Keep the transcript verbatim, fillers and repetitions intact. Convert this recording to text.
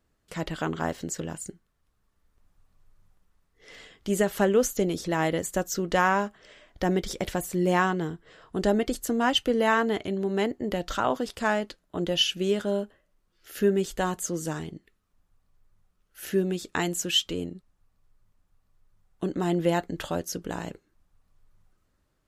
heranreifen zu lassen. Dieser Verlust, den ich leide, ist dazu da, damit ich etwas lerne und damit ich zum Beispiel lerne, in Momenten der Traurigkeit und der Schwere für mich da zu sein, für mich einzustehen und meinen Werten treu zu bleiben.